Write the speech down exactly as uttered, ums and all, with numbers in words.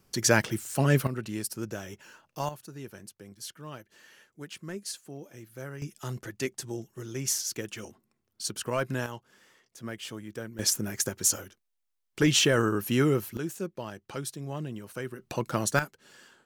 It's exactly five hundred years to the day after the events being described, which makes for a very unpredictable release schedule. Subscribe now to make sure you don't miss the next episode. Please share a review of Luther by posting one in your favorite podcast app.